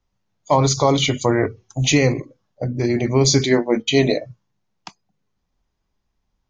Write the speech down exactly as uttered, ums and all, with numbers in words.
Found a scholarship for Jim at the University of Virginia.